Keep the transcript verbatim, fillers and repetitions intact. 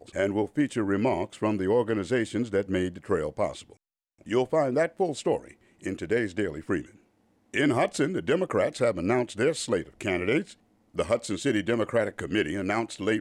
and will feature remarks from the organizations that made the trail possible. You'll find that full story in today's Daily Freeman. In Hudson, the Democrats have announced their slate of candidates. The Hudson City Democratic Committee announced late